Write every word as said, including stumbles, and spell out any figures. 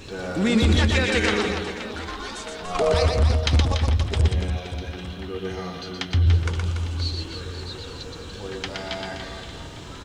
We need a caretaker. And then you can go down to way back.